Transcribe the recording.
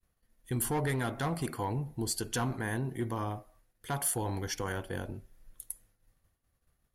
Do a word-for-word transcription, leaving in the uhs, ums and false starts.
Im Vorgänger Donkey Kong musste Jumpman über Plattformen gesteuert werden.